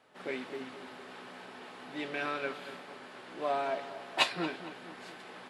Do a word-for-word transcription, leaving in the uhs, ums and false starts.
creepy. The amount of like